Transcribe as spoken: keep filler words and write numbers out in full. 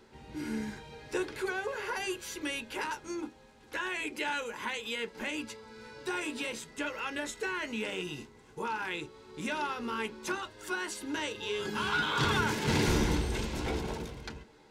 The crew hates me, Captain. They don't hate you, Pete. They just don't understand ye. Why, you're my top first mate, you... Ah!